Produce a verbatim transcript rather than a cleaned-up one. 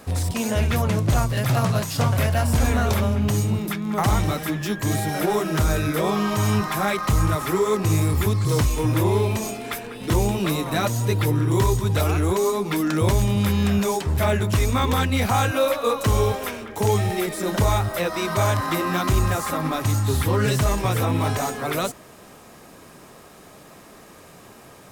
Ama tujuku suona long tight na vroni vuto polo Doni datte kolobu dalo mulom no kaluki mama ni halo konnichiwa everybody na minasama hito sole sama sama dakala